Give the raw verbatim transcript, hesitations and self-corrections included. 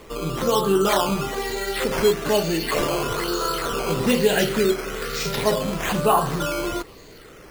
Une fleur de larmes sur le pavé. On déverrait que je suis trapu, je suis barbu.